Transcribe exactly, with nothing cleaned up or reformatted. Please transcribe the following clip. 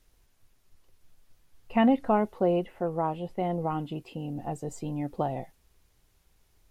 Kanitkar played for Rajasthan Ranji team as a senior player.